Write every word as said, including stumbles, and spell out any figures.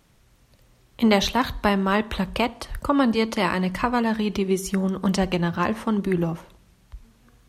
In der Schlacht bei Malplaquet kommandierte er eine Kavalleriedivision unter General von Bülow.